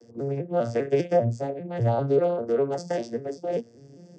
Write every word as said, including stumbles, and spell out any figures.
Não acertei, sabe? Mas ela durou, durou bastante, depois foi.